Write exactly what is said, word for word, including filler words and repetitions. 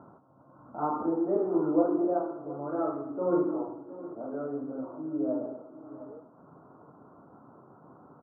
a aprender en un lugar que era memorable, histórico, la biología,